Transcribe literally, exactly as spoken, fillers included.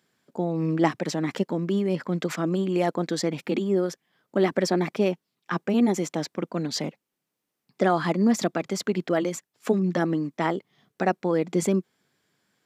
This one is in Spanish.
con las personas que convives, con tu familia, con tus seres queridos, con las personas que apenas estás por conocer. Trabajar en nuestra parte espiritual es fundamental para poder desempeñar